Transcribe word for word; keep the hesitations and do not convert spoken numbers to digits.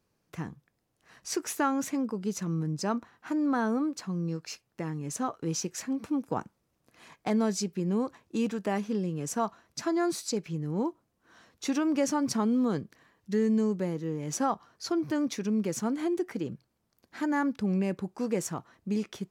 숙성 생고기 전문점 한마음 정육식당에서 외식 상품권, 에너지 비누 이루다 힐링에서 천연수제 비누, 주름 개선 전문 르누베르에서 손등 주름 개선 핸드크림, 하남 동네 복국에서 밀키트